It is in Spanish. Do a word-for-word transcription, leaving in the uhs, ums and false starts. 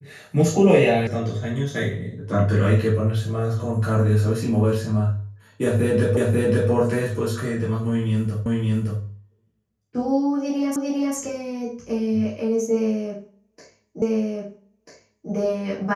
Músculo ya tantos años eh, tal, pero hay que ponerse más con cardio, ¿sabes? Y moverse más. Y hacer, dep- y hacer deportes, pues que de más movimiento, movimiento. ¿Tú dirías, tú dirías que eh, eres de, de, de